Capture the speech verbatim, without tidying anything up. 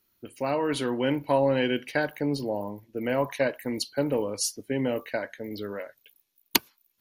The flowers are wind-pollinated catkins long, the male catkins pendulous, the female catkins erect.